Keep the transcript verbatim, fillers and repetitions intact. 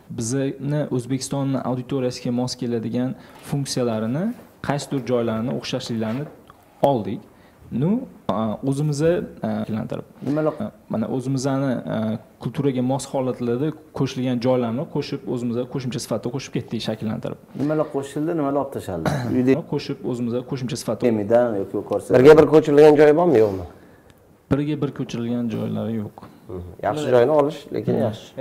Bizni O'zbekiston auditoriyasiga mos keladigan funksiyalarini, qaysidir joylarini, o'xshashliklarini oldik. Nu o'zimizni aylantirib, mana o'zimizni kulturaga mos holatlarda qo'shilgan joylarni qo'shib, o'zimizga qo'shimcha sifatida qo'shib ketdik shakllantirib. Nimalar qo'shildi, nimalar olib tashaldi? Uyda qo'shib, o'zimizga qo'shimcha sifatida. Emidan yoki ko'rsa. Birga bir ko'chirilgan joy bormi, yo'qmi? Birga bir ko'chirilgan joylari yo'q. Yaxshi joyni olish, lekin yaxshi.